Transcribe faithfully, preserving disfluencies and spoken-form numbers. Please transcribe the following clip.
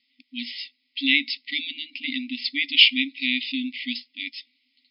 It was played prominently in the Swedish vampire film Frostbite.